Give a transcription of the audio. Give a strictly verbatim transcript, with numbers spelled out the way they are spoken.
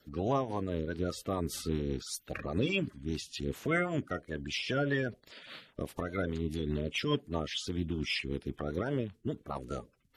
главной радиостанции страны, Вести эф эм. Как и обещали, в программе «Недельный отчет» наш соведущий в этой программе, ну, правда,